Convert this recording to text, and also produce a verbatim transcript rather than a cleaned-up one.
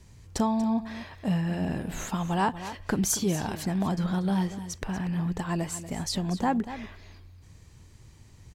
temps, euh, enfin voilà, comme si euh, finalement adorer Allah subhanahu wa ta'ala c'était insurmontable.